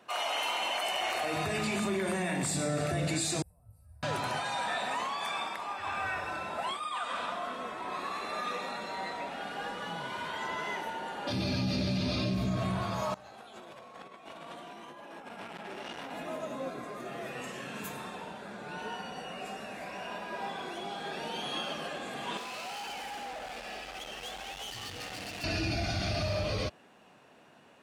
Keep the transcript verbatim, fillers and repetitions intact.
Hey, thank you for your hand, sir. Thank you so much.